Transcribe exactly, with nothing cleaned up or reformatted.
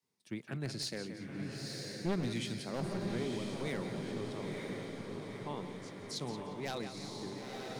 three unnecessary degrees. Real musicians are often very well aware of those palms, so in reality